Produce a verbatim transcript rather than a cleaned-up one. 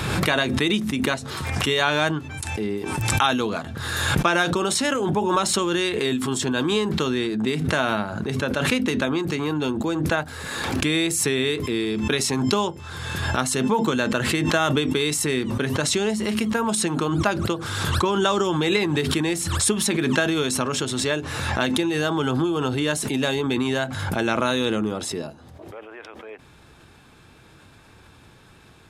características que hagan eh, al hogar. Para conocer un poco más sobre el funcionamiento de, de, esta, de esta tarjeta, y también teniendo en cuenta que se eh, presentó hace poco la tarjeta B P S Prestaciones, es que estamos en contacto con Lauro Meléndez, quien es subsecretario de Desarrollo Social, a quien le damos los muy buenos días y la bienvenida a la radio de la universidad.